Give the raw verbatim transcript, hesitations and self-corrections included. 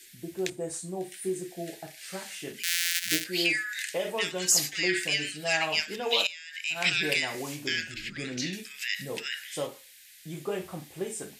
Because there's no physical attraction. Because everyone's done complacent is now, you know what? I'm here now. What are you going to do? You're going to leave? No. So you've gone complacent.